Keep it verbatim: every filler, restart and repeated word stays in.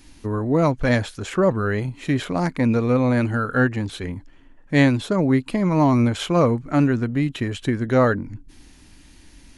We were well past the shrubbery. She slackened a little in her urgency, and so we came along the slope under the beeches to the garden.